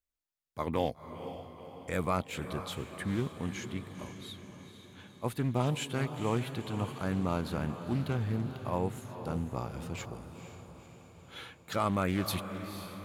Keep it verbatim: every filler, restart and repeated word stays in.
Pardon. Er watschelte zur Tür und stieg aus. Auf dem Bahnsteig leuchtete noch einmal sein Unterhemd auf, dann war er verschwunden. Kramer hielt sich